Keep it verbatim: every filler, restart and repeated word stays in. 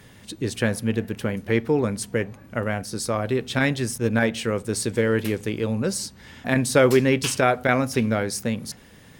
is transmitted between people and spread around society. It changes the nature of the severity of the illness. And so we need to start balancing those things.